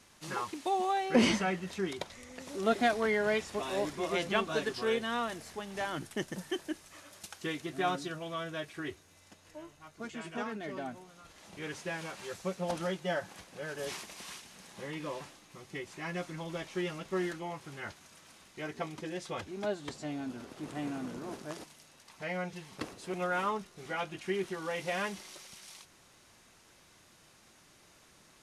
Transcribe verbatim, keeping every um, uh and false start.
No. Boy! Right inside the tree. Look at where you're right. Oh, okay, jump to the tree now and swing down. Okay, get down so you're holding on to that tree. Push his foot in there, Don. You gotta stand up. Your foothold right there. There it is. There you go. Okay, stand up and hold that tree and look where you're going from there. You gotta come to this one. You must just hang on to, keep hanging on to the rope, right? Hang on to, swing around and grab the tree with your right hand.